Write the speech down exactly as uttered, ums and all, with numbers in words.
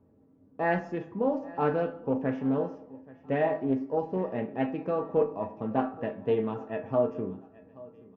As with most other professionals, there is also an ethical code of conduct that they must adhere to.